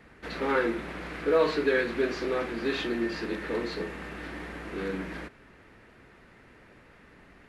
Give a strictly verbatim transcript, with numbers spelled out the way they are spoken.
time, but also there has been some opposition in the city council. And